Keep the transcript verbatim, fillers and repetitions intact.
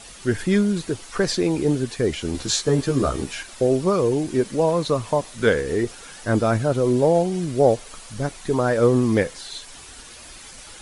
refused a pressing invitation to stay to lunch, although it was a hot day and I had a long walk back to my own mess.